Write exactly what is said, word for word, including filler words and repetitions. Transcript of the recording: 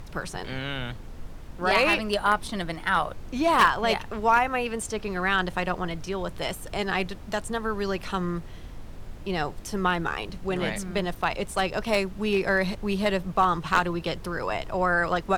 person. Mm. Right? Yeah, having the option of an out. Yeah, like, yeah. why am I even sticking around if I don't want to deal with this? And I d- that's never really come, you know, to my mind when right. it's mm-hmm. been a fight. It's like, okay, we are we hit a bump. How do we get through it? Or, like, what